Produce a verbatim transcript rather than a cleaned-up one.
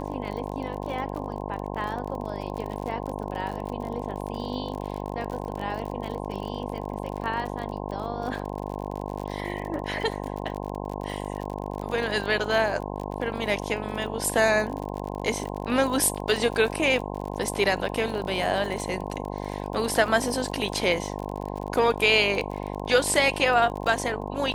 finales que uno queda como impactado, como de yo no estoy acostumbrada a ver finales así, estoy acostumbrada a ver finales felices, que se casan y todo. Bueno, es verdad, pero mira que a mí me gustan, es, me gust, pues yo creo que, pues tirando a que los veía adolescente, me gustan más esos clichés, como que yo sé que va, va a ser muy